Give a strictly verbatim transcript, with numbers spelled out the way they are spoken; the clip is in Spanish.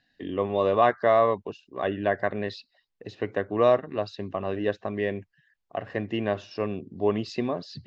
el lomo de vaca, pues ahí la carne es espectacular. Las empanadillas también argentinas son buenísimas